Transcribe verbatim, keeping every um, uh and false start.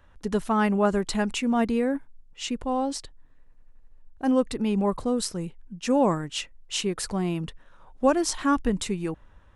"Did the fine weather tempt you, my dear?" She paused, and looked at me more closely. "George," she exclaimed, "what has happened to you?